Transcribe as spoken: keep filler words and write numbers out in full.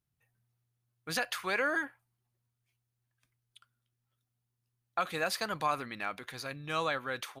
Was that Twitter? Okay, that's gonna bother me now because I know I read